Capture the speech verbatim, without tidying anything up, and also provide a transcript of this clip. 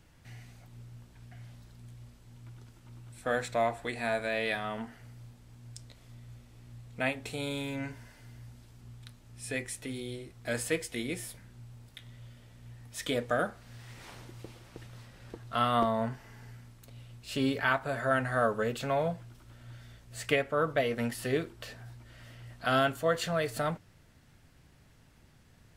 First off, we have a um, nineteen sixty, uh, sixties Skipper. Um, she, I put her in her original Skipper bathing suit. Uh, unfortunately, some